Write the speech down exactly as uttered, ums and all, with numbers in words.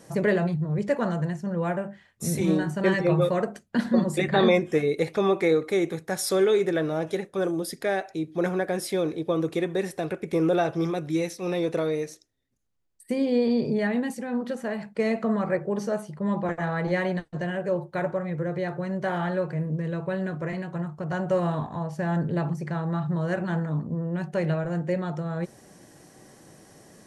siempre lo mismo. ¿Viste cuando tenés un lugar, una Sí, te zona de entiendo confort musical? completamente. Es como que, ok, tú estás solo y de la nada quieres poner música y pones una canción y cuando quieres ver se están repitiendo las mismas diez una y otra vez. Sí, y a mí me sirve mucho, ¿sabes qué? Como recurso así como para variar y no tener que buscar por mi propia cuenta algo que, de lo cual no, por ahí no conozco tanto, o sea, la música más moderna, no, no estoy la verdad en tema todavía.